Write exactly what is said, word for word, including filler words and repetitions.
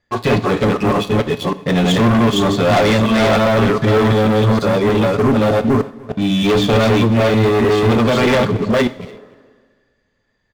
Ustedes, por ejemplo, los en el sur no se da bien nada, el peor no se da bien la rula, la pura. Y eso era de que